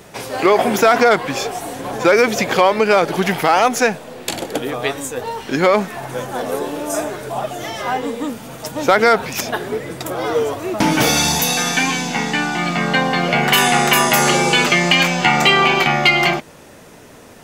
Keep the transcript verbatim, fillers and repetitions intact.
Schau, komm, sag etwas. Sag etwas in die Kamera, du kommst im Fernsehen. Ja. Sag etwas.